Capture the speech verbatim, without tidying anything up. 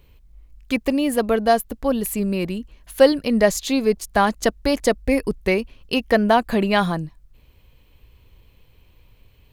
ਕੀਤਨੀ ਜ਼ਬਰਦਸਤ ਭੁੱਲ ਸੀ ਮੇਰੀ, ਫ਼ਿਲਮ ਇੰਡਸਟਰੀ ਵਿਚ ਤਾਂ ਚੱਪੇ-ਚੱਪੇ ਉਤੇ ਇਹ ਕੰਧਾਂ ਖੜੀਆਂ ਹਨ.